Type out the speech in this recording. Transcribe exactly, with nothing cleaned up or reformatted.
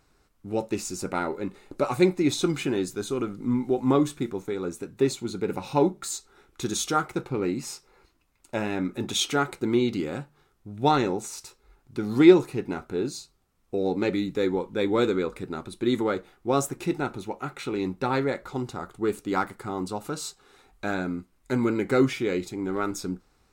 what this is about. And but I think the assumption is, the sort of what most people feel is that this was a bit of a hoax to distract the police um, and distract the media, whilst the real kidnappers, or maybe they were they were the real kidnappers, but either way, whilst the kidnappers were actually in direct contact with the Aga Khan's office um, and were negotiating the ransom